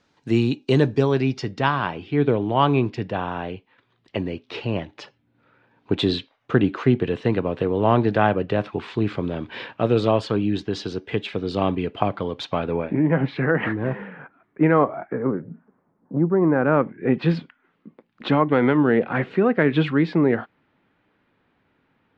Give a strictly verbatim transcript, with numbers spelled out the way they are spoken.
the inability to die. Here they're longing to die, and they can't, which is pretty creepy to think about. They will long to die, but death will flee from them. Others also use this as a pitch for the zombie apocalypse, by the way. Yeah, sure. Yeah. You know, it, you bringing that up, it just jogged my memory. I feel like I just recently